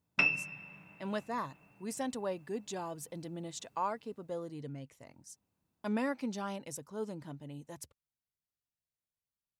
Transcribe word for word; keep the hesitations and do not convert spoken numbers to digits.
And with that, we sent away good jobs and diminished our capability to make things. American Giant is a clothing company that's